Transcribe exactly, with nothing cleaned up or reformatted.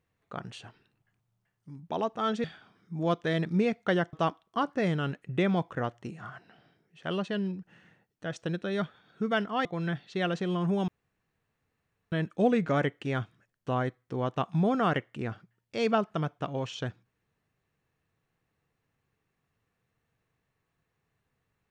kanssa. Palataan sitten vuoteen miekka ja Ateenan demokratiaan. Sellaisen, tästä nyt on jo hyvän aikaa, kun ne siellä silloin huomaa, oligarkia tai tuota monarkia ei välttämättä ole se